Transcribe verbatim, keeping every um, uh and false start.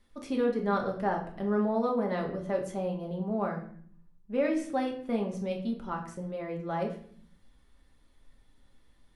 Tito did not look up, and Romola went out without saying any more. Very slight things make epochs in married life.